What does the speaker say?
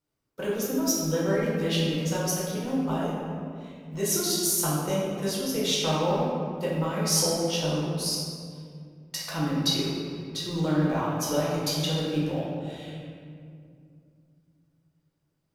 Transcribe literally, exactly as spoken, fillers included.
But it was the most liberating vision because I was like, "You know what? This was just something this was a struggle that my soul chose to come into, to learn about, so that I could teach other people."